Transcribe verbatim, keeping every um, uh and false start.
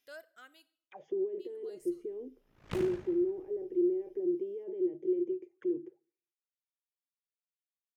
A su vuelta de la sesión, seleccionó a la primera plantilla del Athletic Club.